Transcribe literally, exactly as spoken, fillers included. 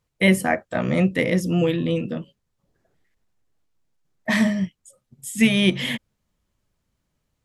Exactamente, es muy lindo. Sí,